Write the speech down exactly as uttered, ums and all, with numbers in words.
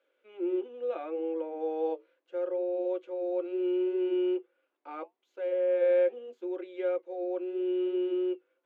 ลังโลชโรชนอับแสงสุริยพล